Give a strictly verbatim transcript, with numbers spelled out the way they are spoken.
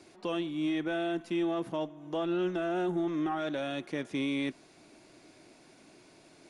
الطيبات وفضلناهم على كثير